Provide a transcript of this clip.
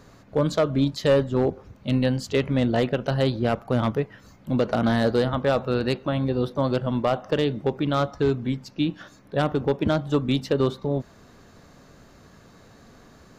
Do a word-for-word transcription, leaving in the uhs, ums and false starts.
कौन सा बीच है जो इंडियन स्टेट में लाई करता है, ये आपको यहाँ पे बताना है। तो यहाँ पे आप देख पाएंगे दोस्तों, अगर हम बात करें गोपीनाथ बीच की, तो यहाँ पे गोपीनाथ जो बीच है दोस्तों